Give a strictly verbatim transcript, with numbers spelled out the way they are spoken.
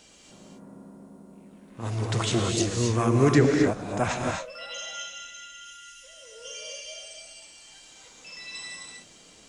あの時の自分は無力だった。